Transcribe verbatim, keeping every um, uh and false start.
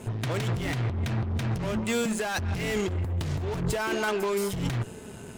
Oniken, producer Amy, Ochana Ngongi.